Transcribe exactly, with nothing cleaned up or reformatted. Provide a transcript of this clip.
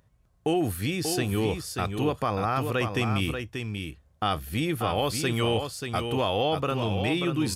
Ouvi, Senhor, a tua palavra e temi. Aviva, ó Senhor, a tua obra no meio dos